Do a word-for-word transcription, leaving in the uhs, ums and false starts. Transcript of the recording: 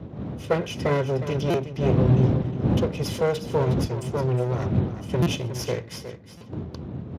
French driver Didier Pironi took his first points in Formula One, finishing sixth.